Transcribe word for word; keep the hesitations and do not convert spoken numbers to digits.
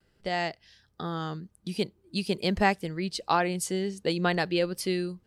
that um, you can you can impact and reach audiences that you might not be able to